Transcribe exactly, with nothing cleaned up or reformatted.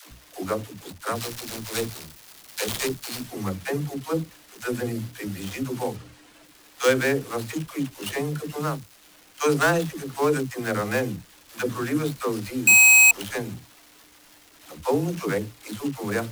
Когато подкрепата на човека беше и умъртен по път, за да ни приближи до Бога. Той бе във всичко изкушен като нас. Той знаеше какво е да си наранен, да пролива стълзи, изкушен. Напълно човек Исус умря